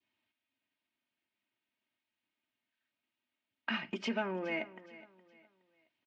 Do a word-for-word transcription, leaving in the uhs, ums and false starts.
あ、一番上。